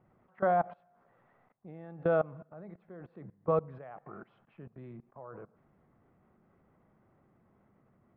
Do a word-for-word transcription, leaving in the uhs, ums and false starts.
traps, and um, I think it's fair to say bug zappers should be part of